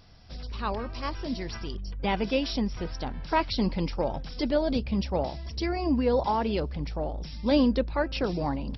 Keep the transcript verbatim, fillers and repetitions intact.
power passenger seat, navigation system, traction control, stability control, steering wheel audio controls, lane departure warning,